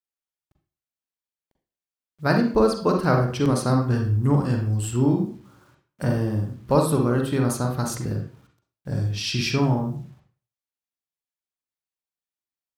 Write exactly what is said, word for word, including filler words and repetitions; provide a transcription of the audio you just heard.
ولی باز با توجه مثلا به نوع موضوع، باز دوباره توی مثلا فصل ششم